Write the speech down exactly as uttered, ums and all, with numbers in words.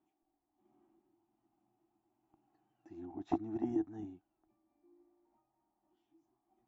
ты очень вредный